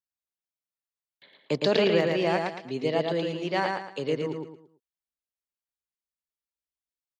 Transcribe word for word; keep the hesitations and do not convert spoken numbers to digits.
Etorri berriak bideratu egin dira eredu